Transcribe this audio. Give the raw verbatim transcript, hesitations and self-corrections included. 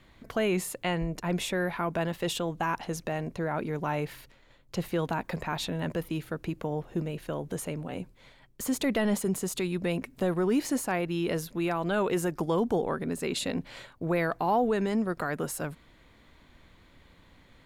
place. And I'm sure how beneficial that has been throughout your life to feel that compassion and empathy for people who may feel the same way. Sister Dennis and Sister Eubank, the Relief Society, as we all know, is a global organization where all women, regardless of